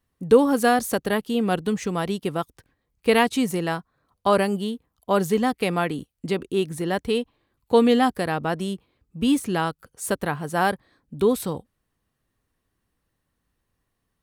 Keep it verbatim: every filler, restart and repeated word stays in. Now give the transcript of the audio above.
دو ہزار سترہ کی مردم شماری کے وقت کراچی ضلع، اورنگی اور ضلع کیماڑی جب ایک ضلع تھے کو ملا کر آبادی بیس لاکھ سترہ ہزار دو سو۔